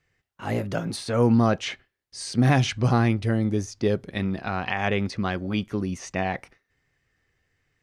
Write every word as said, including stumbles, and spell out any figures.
I have done so much smash buying during this dip and uh, adding to my weekly stack.